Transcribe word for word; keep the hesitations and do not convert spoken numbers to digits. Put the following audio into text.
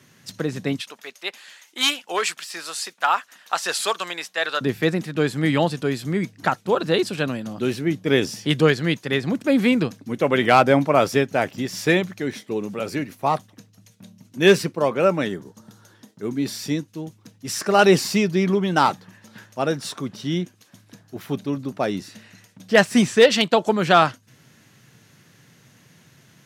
ex-presidente do P T, e hoje preciso citar, assessor do Ministério da Defesa entre dois mil e onze e dois mil e quatorze, é isso, Genuíno? dois mil e treze. E dois mil e treze, muito bem-vindo. Muito obrigado, é um prazer estar aqui sempre que eu estou no Brasil, de fato. Nesse programa, Igor, eu me sinto esclarecido e iluminado para discutir o futuro do país. Que assim seja, então, como eu já